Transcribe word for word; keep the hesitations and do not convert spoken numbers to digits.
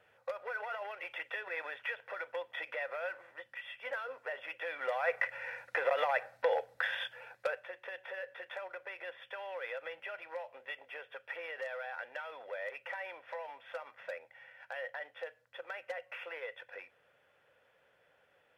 Well, what I wanted to do here was just put a book together, you know, as you do like, because I like books, but to, to, to, to tell the bigger story. I mean, Johnny Rotten didn't just appear there out of nowhere. He came from something, and, and to, to make that clear to people.